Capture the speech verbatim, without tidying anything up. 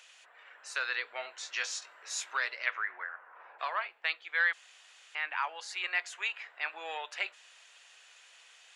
so that it won't just spread everywhere. All right, thank you very much, and I will see you next week, and we'll take